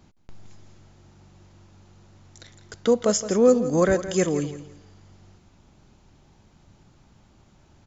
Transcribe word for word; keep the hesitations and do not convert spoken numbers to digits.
кто построил город герой